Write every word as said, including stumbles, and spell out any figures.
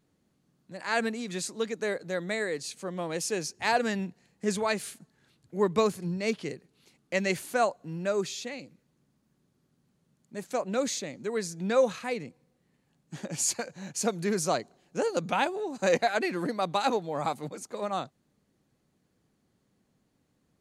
And then Adam and Eve, just look at their, their marriage for a moment. It says Adam and his wife were both naked, and they felt no shame. They felt no shame. There was no hiding. Some dude's like, is that in the Bible? I need to read my Bible more often. What's going on?